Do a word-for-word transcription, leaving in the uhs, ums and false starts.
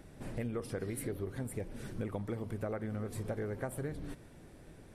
en los servicios de urgencia del Complejo Hospitalario Universitario de Cáceres.